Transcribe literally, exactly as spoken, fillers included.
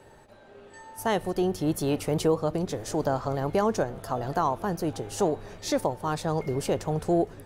塞夫丁提及，全球和平指数的衡量标准考量到犯罪指数是否发生流血冲突。